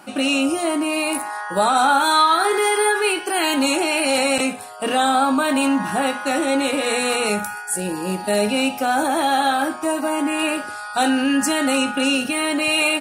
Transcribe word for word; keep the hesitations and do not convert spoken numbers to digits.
പ്രിയനേ വാനരമിത്രനേ ராமனின் பக்தனே சீதையை காத்தவனே அஞ்சனை பிரியனே